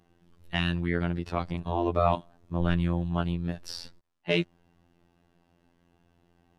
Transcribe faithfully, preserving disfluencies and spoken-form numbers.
and we are going to be talking all about millennial money myths. Hey!